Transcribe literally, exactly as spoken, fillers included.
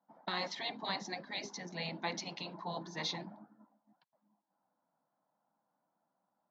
by three points and increased his lead by taking pole position.